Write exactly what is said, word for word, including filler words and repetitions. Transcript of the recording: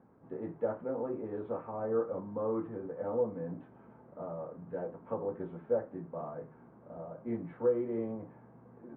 It definitely is a higher emotive element uh, that the public is affected by. Uh, in trading,